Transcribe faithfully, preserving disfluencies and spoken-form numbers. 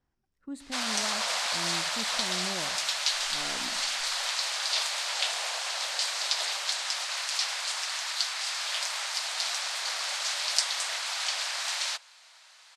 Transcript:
who's paying less and who's paying more. Um,